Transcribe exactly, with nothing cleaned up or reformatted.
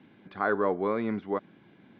Tyrell Williams